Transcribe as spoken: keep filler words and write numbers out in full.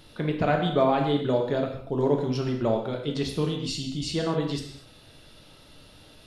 che metterebbe i bavagli ai blogger, coloro che usano i blog, e gestori di siti siano registrati